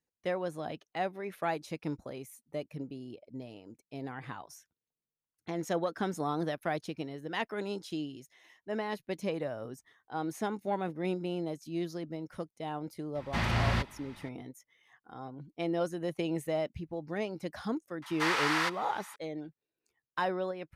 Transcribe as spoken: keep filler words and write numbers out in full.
there was, like, every fried chicken place that can be named in our house. And so what comes along with that fried chicken is the macaroni and cheese, the mashed potatoes, um, some form of green bean that's usually been cooked down to have lost all of its nutrients. Um, and those are the things that people bring to comfort you in your loss. And I really